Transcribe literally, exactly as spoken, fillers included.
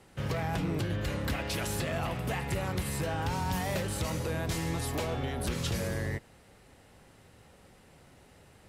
Cut yourself back down to size. Something in this world needs a change.